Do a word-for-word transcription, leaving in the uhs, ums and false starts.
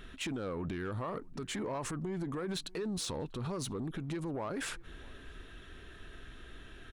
You know, dear heart, that you offered me the greatest insult a husband could give a wife.